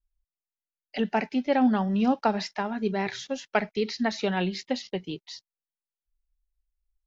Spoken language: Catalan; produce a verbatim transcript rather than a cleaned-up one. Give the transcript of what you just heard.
El partit era una unió que abastava diversos partits nacionalistes petits.